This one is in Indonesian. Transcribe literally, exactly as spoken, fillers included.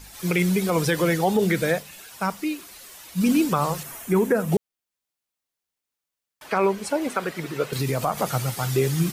merinding kalau misalnya gue lagi ngomong gitu ya. Tapi minimal ya udah gue kalau misalnya sampai tiba-tiba terjadi apa-apa karena pandemi